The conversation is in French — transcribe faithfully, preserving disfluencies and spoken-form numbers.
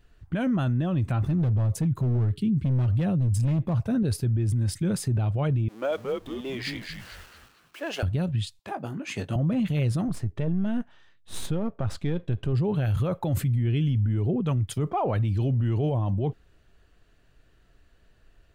Puis là, un moment donné, on est en train de bâtir le coworking, puis il me regarde et dit, l'important de ce business-là, c'est d'avoir des meubles légers. Puis là, je regarde, puis je dis, tabarnouche, il a donc bien raison, c'est tellement ça, parce que tu as toujours à reconfigurer les bureaux, donc tu veux pas avoir des gros bureaux en bois.